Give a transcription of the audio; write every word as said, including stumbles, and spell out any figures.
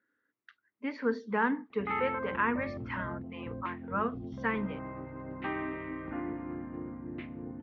This was done to fit the Irish town name on road signage.